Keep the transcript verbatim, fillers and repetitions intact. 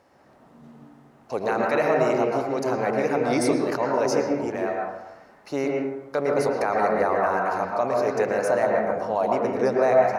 ผลงานมันก็ได้เท่านี้ครับพี่รู้ทำไงพี่ก็ทำดีที่สุดในเขามืออาชีพของพี่แล้วพี่ก็มีประสบการณ์มาอย่างยาวนานนะครับก็ไม่เคยเจอนักแสดงแบบน้องพลอยนี่เป็นเรื่องแรกนะครับ